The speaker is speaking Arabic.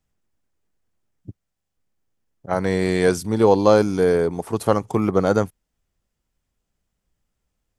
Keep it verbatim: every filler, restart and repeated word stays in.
يعني يا زميلي والله المفروض فعلا كل بني ادم